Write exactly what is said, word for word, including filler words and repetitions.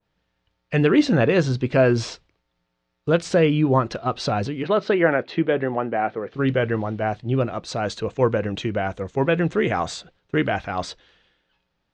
And the reason that is, is because let's say you want to upsize it. Let's say you're in a two bedroom, one bath, or a three bedroom, one bath, and you want to upsize to a four bedroom, two bath, or a four bedroom, three house, three bath house.